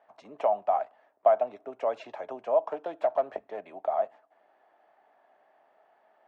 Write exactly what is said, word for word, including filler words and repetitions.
展壯大。拜登亦都再次提到咗佢對習近平嘅了解。